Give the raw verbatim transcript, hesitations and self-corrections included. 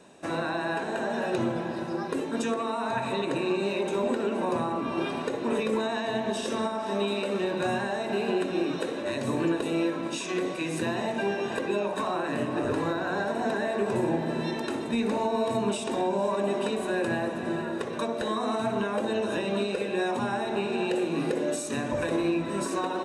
جراح الهيج والغرام والغيوان الشاطنين بالي هذو من غير شك زادوا للقلب هوالو بيهم شطون كيف راد قطار نعمل غني العالي سابقني صار